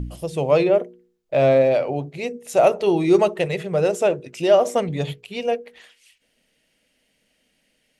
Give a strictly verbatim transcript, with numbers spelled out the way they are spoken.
اخ صغير. آه وجيت سالته يومك كان ايه في المدرسه، تلاقيه اصلا بيحكي لك